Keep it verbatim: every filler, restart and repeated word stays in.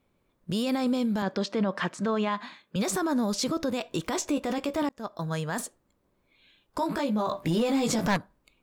ビーエヌアイ メンバーとしての活動や皆様のお仕事で活かしていただけたらと思います。今回も ビーエヌアイ ジャパン